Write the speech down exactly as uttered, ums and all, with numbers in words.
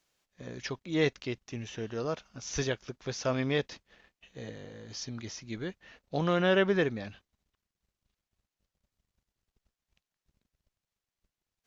e, çok iyi etki ettiğini söylüyorlar. Sıcaklık ve samimiyet e, simgesi gibi. Onu önerebilirim yani.